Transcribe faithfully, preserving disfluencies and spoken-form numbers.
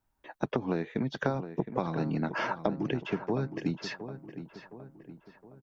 A tohle je chemická popálenina a bude tě bolet víc.